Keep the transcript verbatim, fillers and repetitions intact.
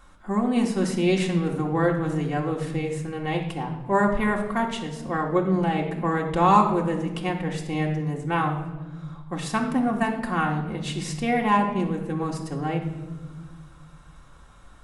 Her only association with the word was a yellow face and a nightcap, or a pair of crutches, or a wooden leg, or a dog with a decanter stand in his mouth, or something of that kind, and she stared at me with the most delight.